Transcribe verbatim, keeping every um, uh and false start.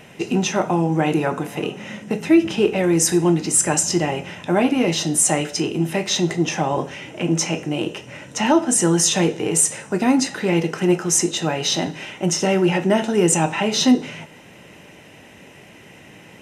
Intraoral radiography. The three key areas we want to discuss today are radiation safety, infection control and technique. To help us illustrate this, we're going to create a clinical situation, and today we have Natalie as our patient.